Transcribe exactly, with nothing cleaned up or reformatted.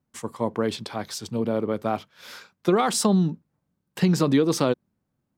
for corporation tax. There's no doubt about that. There are some things on the other side.